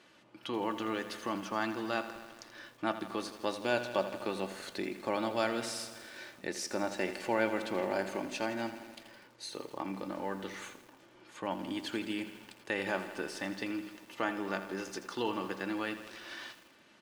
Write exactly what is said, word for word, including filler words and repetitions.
to order it from Triangle Lab, not because it was bad, but because of the coronavirus. It's gonna take forever to arrive from China, so I'm gonna order f from E three D. They have the same thing. Triangle Lab is the clone of it anyway.